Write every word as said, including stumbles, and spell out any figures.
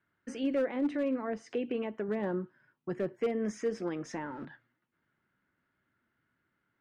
It was either entering or escaping at the rim with a thin sizzling sound.